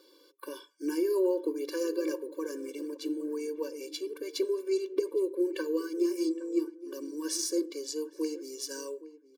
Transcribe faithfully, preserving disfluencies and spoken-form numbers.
naye owookubiri tayagala kukola mirimu gimuweebwa, ekintu ekimuviiriddeko okuntawaanya ennyo nga muwa ssente ez'okwebeezaawo.